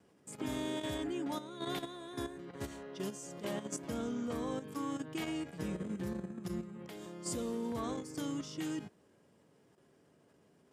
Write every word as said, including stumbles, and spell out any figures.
anyone, just as the Lord forgave you, so also should